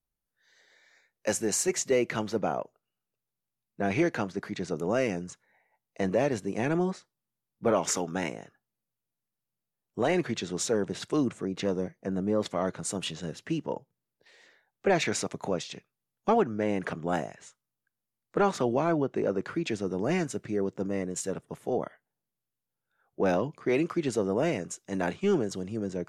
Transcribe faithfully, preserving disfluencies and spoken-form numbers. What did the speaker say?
As the sixth day comes about, now here comes the creatures of the lands, and that is the animals, but also man. Land creatures will serve as food for each other and the meals for our consumption as people. But ask yourself a question. Why would man come last? But also, why would the other creatures of the lands appear with the man instead of before? Well, creating creatures of the lands and not humans when humans are